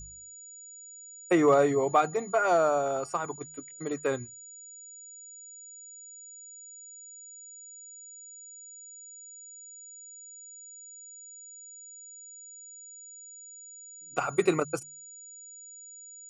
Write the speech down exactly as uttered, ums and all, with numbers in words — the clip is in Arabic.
ايوه ايوه، وبعدين بقى صاحبي كنت بتعمل ايه تاني؟ انت حبيت المدرسه؟